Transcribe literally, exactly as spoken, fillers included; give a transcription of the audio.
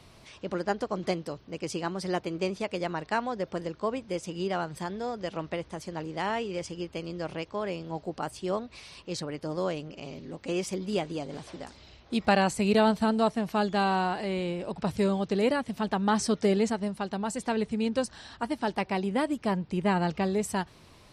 Y por lo tanto contento de que sigamos en la tendencia que ya marcamos después del COVID, de seguir avanzando, de romper estacionalidad y de seguir teniendo récord en ocupación y sobre todo en, en lo que es el día a día de la ciudad. Y para seguir avanzando hacen falta eh, ocupación hotelera, hacen falta más hoteles, hacen falta más establecimientos, hace falta calidad y cantidad, alcaldesa.